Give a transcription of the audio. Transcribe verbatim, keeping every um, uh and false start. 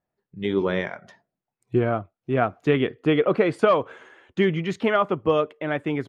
new land. Yeah. Yeah. Dig it. Dig it. Okay. So, dude, you just came out with a book, and I think it's